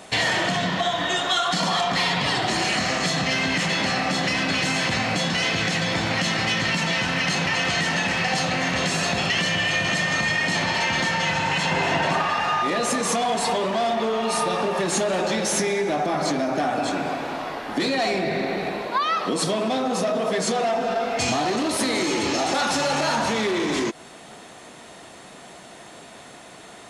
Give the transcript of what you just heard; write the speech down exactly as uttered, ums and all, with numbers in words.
Esses são os formandos da professora Dirce da parte da tarde. Vem aí, os formandos da professora Mariluce da parte da tarde.